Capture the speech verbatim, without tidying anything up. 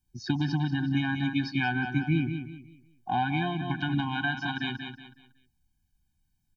सुबह सुबह जल्दी आने की उसकी आदत ही थी। आ गया और बटन दबा रहा है सारे।